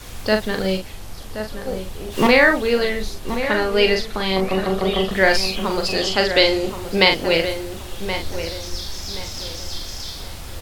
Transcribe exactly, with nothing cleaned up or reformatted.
Definitely. Definitely. Mayor Wheeler's kind of latest plan to address homelessness has been met with met with